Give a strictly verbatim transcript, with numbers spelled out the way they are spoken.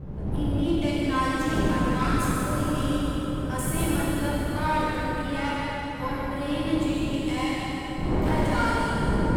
इन्नी technology advance होई गई असें मतलब घर गड्डी है और ट्रेन जेह्ड़ी है उत्थै जा दी